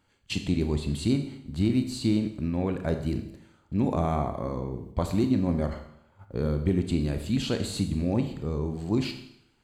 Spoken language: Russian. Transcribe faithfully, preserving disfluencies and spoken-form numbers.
четыре восемь семь девять семь ноль один. Ну а последний номер бюллетеня афиша, седьмой, вы